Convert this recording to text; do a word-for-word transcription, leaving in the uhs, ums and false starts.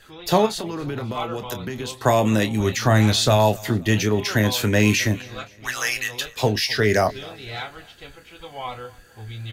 Tell us a little bit about what the biggest problem that you were trying to solve through digital transformation related to post-trade up. The average temperature of the water will be near